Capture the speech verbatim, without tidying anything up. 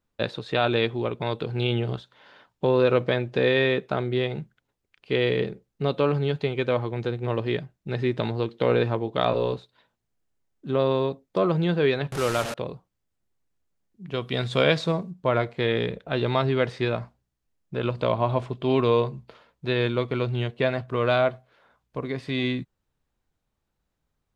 redes sociales, jugar con otros niños, o de repente también que no todos los niños tienen que trabajar con tecnología. Necesitamos doctores, abogados, lo, todos los niños debían explorar todo. Yo pienso eso para que haya más diversidad de los trabajos a futuro, de lo que los niños quieran explorar, porque si